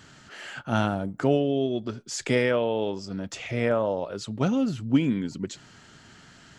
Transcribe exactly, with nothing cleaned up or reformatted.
uh, gold scales and a tail, as well as wings, which